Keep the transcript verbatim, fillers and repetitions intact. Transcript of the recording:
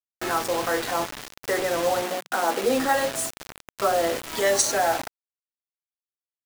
Now it's a little hard to tell. They're doing the rolling uh, beginning credits, but yes, uh,